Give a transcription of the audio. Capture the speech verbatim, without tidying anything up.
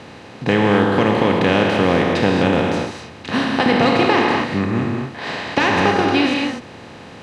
They were quote-unquote dead for like ten minutes. And they both came back? Mm-hmm. That's what confusing.